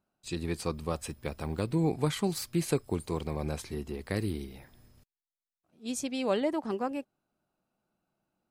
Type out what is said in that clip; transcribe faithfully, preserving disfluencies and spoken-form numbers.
В тысяча девятьсот двадцать пятом году вошел в список культурного наследия Кореи. 이십이 원래도 관광객